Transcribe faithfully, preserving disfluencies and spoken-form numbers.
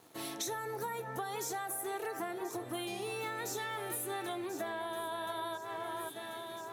Жан қайтпай жасырған құпия жан сырымда.